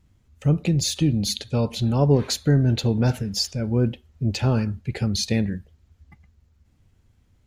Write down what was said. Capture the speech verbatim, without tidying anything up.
Frumkin's students developed novel experimental methods that would, in time, become standard.